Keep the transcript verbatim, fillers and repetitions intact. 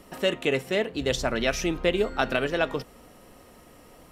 hacer crecer y desarrollar su imperio a través de la construcción